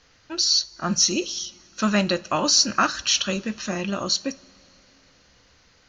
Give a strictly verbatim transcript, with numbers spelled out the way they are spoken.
An sich verwendet außen acht Strebepfeiler aus Beton.